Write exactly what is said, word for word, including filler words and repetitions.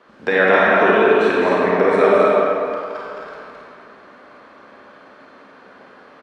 They are not included. So you want to pick those up?